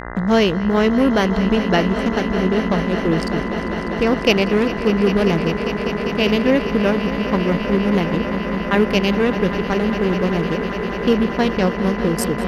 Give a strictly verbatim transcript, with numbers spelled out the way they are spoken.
হয়, মই মোৰ বান্ধৱীক বাগিচা পাতিবলৈ সহায় কৰিছো। তেওঁক কেনেদৰে ফুল ৰুব লাগে, কেনেদৰে ফুলৰ গুটি সংগ্ৰহ কৰিব লাগে আৰু কেনেদৰে প্ৰতিপালন কৰিব লাগে সেই বিষয়ে তেওঁক মই কৈছো।